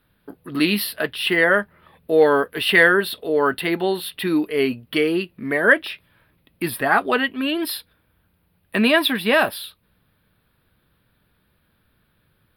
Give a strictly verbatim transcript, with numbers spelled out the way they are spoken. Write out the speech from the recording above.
lease a chair or shares or tables to a gay marriage? Is that what it means? And the answer is yes.